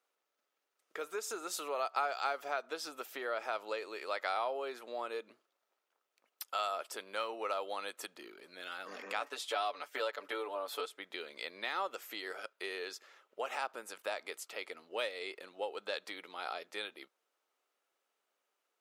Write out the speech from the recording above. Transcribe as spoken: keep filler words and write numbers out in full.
because this is this is what I, I've had. This is the fear I have lately. Like I always wanted uh, to know what I wanted to do, and then I like mm-hmm. got this job, and I feel like I'm doing what I'm supposed to be doing. And now the fear is, what happens if that gets taken away, and what would that do to my identity?